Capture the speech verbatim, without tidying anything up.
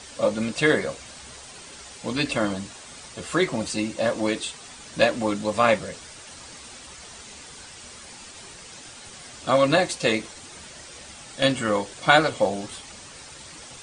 of the material will determine the frequency at which that wood will vibrate. I will next take and drill pilot holes